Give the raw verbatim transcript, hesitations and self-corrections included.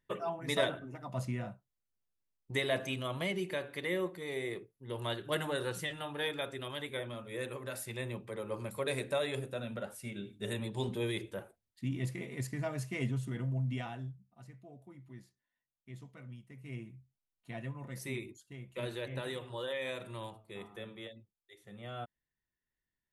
aún está Mira, con esa capacidad. de Latinoamérica creo que los mayores, bueno, pues recién nombré Latinoamérica y me olvidé de los brasileños, pero los mejores estadios están en Brasil, desde mi punto de vista. Sí, es que, es que sabes que ellos tuvieron mundial hace poco y pues eso permite que, que haya unos Sí, recursos que, que que los haya estadios llenen. modernos, que estén bien diseñados.